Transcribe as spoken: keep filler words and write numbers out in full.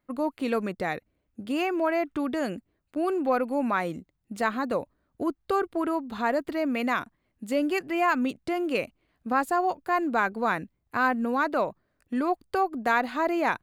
ᱵᱚᱨᱜᱚ kilometre (ᱜᱮᱢᱚᱬᱮ ᱴᱩᱰᱟᱹᱜ ᱯᱩᱱ ᱵᱚᱨᱜᱚ mile), ᱡᱟᱦᱟᱸ ᱫᱚ ᱩᱛᱛᱚᱨᱼᱯᱩᱨᱩᱵ ᱵᱷᱟᱨᱚᱛ ᱨᱮ ᱢᱮᱱᱟᱜ ᱡᱮᱜᱮᱫ ᱨᱮᱭᱟᱜ ᱢᱤᱫᱴᱟᱝ ᱜᱮ ᱵᱷᱟᱥᱟᱣᱚᱜ ᱠᱟᱱ ᱵᱟᱜᱽᱣᱟᱱ ᱟᱨ ᱱᱚᱣᱟ ᱫᱚ ᱞᱳᱠᱛᱚᱠ ᱫᱟᱨᱦᱟ ᱨᱮᱭᱟᱜ